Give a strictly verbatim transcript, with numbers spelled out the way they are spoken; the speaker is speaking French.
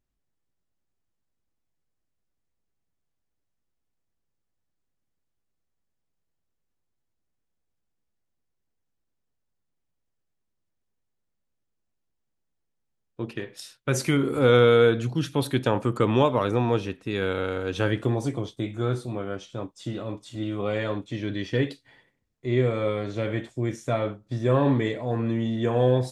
Ok. Parce que euh, du coup, je pense que tu es un peu comme moi. Par exemple, moi, j'étais, euh, j'avais commencé quand j'étais gosse. On m'avait acheté un petit, un petit livret, un petit jeu d'échecs. Et euh, j'avais trouvé ça bien, mais ennuyant,